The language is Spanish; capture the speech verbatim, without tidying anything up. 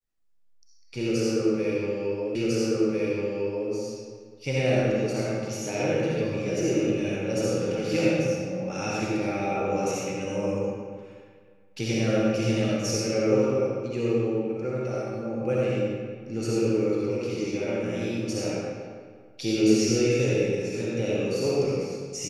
que los europeos, que los europeos generaron, o sea, conquistaron, entre comillas, y dominaron las otras regiones, como África o Asia Menor, que generalmente generalmente solo era Europa. Y yo me preguntaba como, bueno, ¿y los europeos por qué llegaron ahí? O sea, ¿qué los hizo diferentes frente a los otros?